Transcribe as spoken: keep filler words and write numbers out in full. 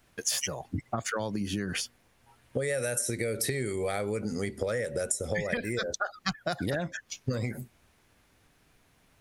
It's still after all these years. Well, yeah, that's the go-to. Why wouldn't we play it? That's the whole idea. Yeah. Like,